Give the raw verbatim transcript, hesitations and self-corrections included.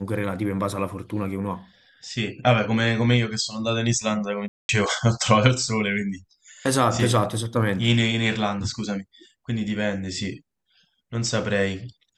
comunque relativo in base alla fortuna che uno ha. Sì, vabbè, come, come io che sono andato in Islanda, come dicevo, ho trovato il sole, quindi Esatto, sì, esatto, esattamente. in, in Irlanda, scusami, quindi dipende, sì, non saprei.